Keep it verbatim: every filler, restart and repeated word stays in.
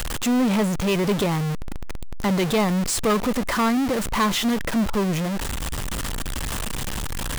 Julie hesitated again, and again spoke with a kind of passionate composure.